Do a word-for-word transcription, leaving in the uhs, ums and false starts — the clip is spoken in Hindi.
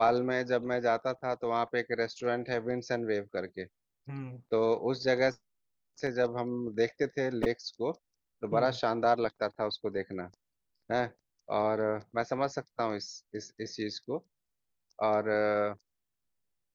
भोपाल में जब मैं जाता था तो वहाँ पे एक रेस्टोरेंट है विंड्स एंड वेव करके। हम्म। तो उस जगह से जब हम देखते थे लेक्स को तो बड़ा हम्म। शानदार लगता था उसको देखना है। और अ, मैं समझ सकता हूँ इस इस इस चीज को। और